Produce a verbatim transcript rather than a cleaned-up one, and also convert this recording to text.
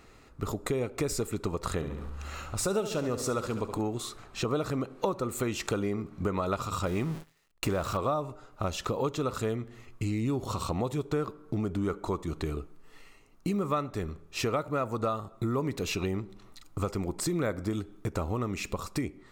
בחוקי הכסף לטובתכם. הסדר שאני עושה לכם בקורס שווה לכם מאות אלפי שקלים במהלך החיים, כי לאחריו ההשקעות שלכם יהיו חכמות יותר ומדויקות יותר. אם הבנתם שרק מעבודה לא מתעשרים, ואתם רוצים להגדיל את ההון המשפחתי